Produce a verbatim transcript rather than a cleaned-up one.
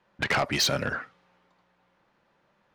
to copy center.